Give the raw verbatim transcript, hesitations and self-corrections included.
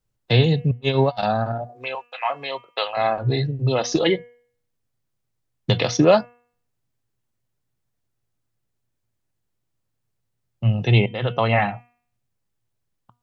Thế Miêu à, Miêu cứ nói Miêu cứ tưởng là cái Miêu là sữa chứ, tưởng kẹo sữa. Ừ, thế thì đấy là tôi nha.